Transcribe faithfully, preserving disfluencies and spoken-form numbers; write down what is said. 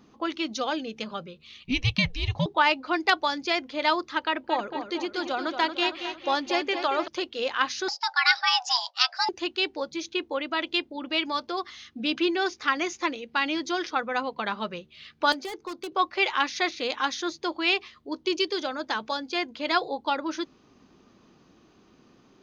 সকলকে জল নিতে হবে। এদিকে দীর্ঘ কয়েক ঘন্টা পঞ্চায়েত ঘেরাও থাকার পর উত্তেজিত জনতাকে পঞ্চায়েতের তরফ থেকে আশ্বস্ত করা হয় যে এখন থেকে পঁচিশটি পরিবারকে পূর্বের মতো বিভিন্ন স্থানে স্থানে পানীয় জল সরবরাহ করা হবে। পঞ্চায়েত কর্তৃপক্ষের আশ্বাসে আশ্বস্ত হয়ে উত্তেজিত জনতা পঞ্চায়েত ঘেরাও ও কর্মসূচি